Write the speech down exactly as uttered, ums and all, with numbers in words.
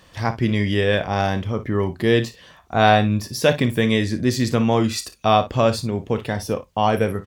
Happy New Year, and hope you're all good. And second thing is, this is the most uh, personal podcast that I've ever